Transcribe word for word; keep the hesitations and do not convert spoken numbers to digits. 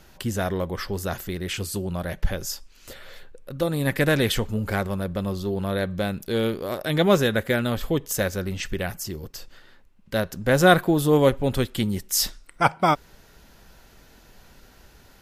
kizárólagos hozzáférés a Zóna Raphez. Dani, neked elég sok munkád van ebben a Zóna Rapben. Ö, engem az érdekelne, hogy hogy szerzel inspirációt. Tehát bezárkózol, vagy pont, hogy kinyitsz? Hát már